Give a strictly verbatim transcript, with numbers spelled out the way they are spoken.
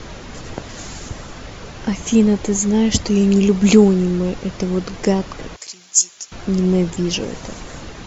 Афина, ты знаешь, что я не люблю аниме? Это вот гадко, кредит. Ненавижу это.